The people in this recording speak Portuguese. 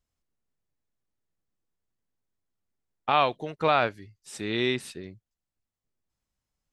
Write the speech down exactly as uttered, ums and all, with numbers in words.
Ah, o conclave. Sei, sei.